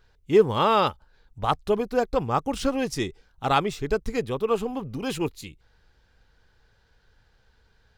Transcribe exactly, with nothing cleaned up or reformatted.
এ মা! বাথটবে তো একটা মাকড়সা রয়েছে আর আমি সেটার থেকে যতটা সম্ভব দূরে সরছি।